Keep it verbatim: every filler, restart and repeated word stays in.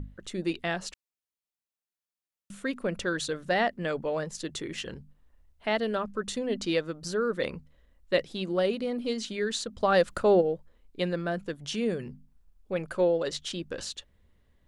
to the astronomical frequenters of that noble institution had an opportunity of observing that he laid in his year's supply of coal in the month of June, when coal is cheapest.